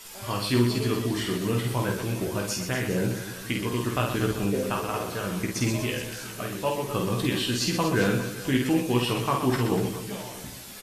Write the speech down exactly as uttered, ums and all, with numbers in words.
好，《西游记》这个故事，无论是放在中国和几代人，可以说都是伴随着童年长大的这样一个经典啊，也包括可能这也是西方人对中国神话故事文化